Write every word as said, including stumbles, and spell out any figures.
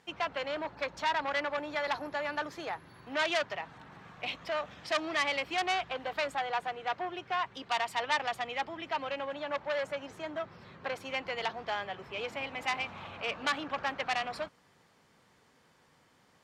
Tenemos que echar a Moreno Bonilla de la Junta de Andalucía, no hay otra. Esto son unas elecciones en defensa de la sanidad pública y para salvar la sanidad pública Moreno Bonilla no puede seguir siendo presidente de la Junta de Andalucía y ese es el mensaje eh, más importante para nosotros.